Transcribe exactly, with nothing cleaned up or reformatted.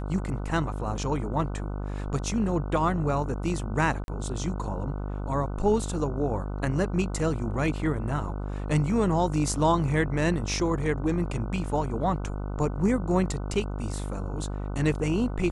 You can camouflage all you want to, but you know darn well that these radicals, as you call them, are opposed to the war. And let me tell you right here and now, and you and all these long-haired men and short-haired women can beef all you want to, but we're going to take these fellows, and if they ain't paid